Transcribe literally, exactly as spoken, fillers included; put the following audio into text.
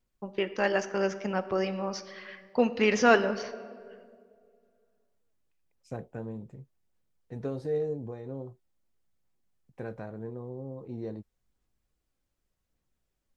cumplir todas las cosas que no pudimos cumplir solos. Exactamente. Entonces, bueno, tratar de no idealizar.